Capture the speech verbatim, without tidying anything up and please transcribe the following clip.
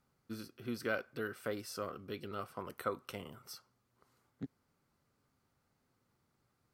Who's, who's got their face on, big enough on the Coke cans?